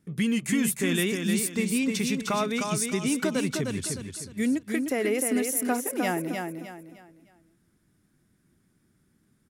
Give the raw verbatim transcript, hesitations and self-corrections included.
bin iki yüz TL'ye istediğin çeşit kahveyi istediğin kadar içebilirsin. Günlük kırk TL'ye sınırsız kahve mi yani?